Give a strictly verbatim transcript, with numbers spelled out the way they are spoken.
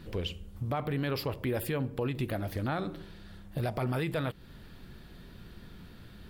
Pues va primero su aspiración política nacional, en la palmadita en la